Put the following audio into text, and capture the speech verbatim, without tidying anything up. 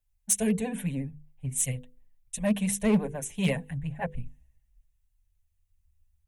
What must I do for you, he said, to make you stay with us here and be happy?